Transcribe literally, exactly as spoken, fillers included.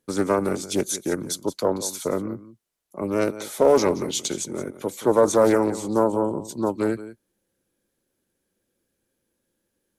związane z dzieckiem, z potomstwem, one tworzą mężczyznę, wprowadzają w, nowo, w nowy